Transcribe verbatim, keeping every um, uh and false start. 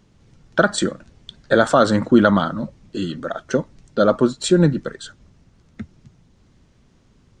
Trazione è la fase in cui la mano e il braccio dalla posizione di presa.